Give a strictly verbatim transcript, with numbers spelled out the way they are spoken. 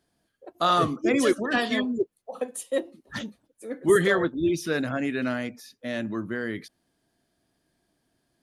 Um, anyway, we're here, we're here with Lisa and Honey tonight, and we're very excited.